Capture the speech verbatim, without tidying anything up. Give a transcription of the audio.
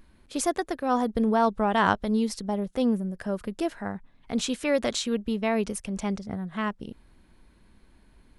She said that the girl had been well brought up and used to better things than the Cove could give her, and she feared that she would be very discontented and unhappy.